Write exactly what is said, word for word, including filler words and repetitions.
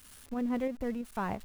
one hundred thirty-five.